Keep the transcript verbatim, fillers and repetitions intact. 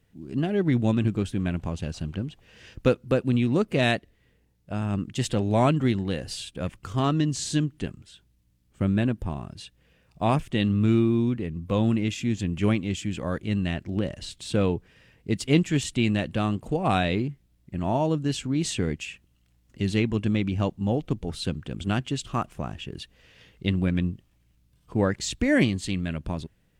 not every woman who goes through menopause has symptoms, but but when you look at um, just a laundry list of common symptoms from menopause, often mood and bone issues and joint issues are in that list. So it's interesting that Dong Quai, in all of this research, is able to maybe help multiple symptoms, not just hot flashes, in women who are experiencing menopausal